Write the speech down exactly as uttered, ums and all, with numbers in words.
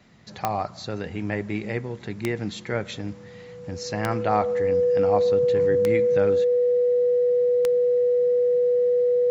taught, so that he may be able to give instruction in sound doctrine, and also to rebuke those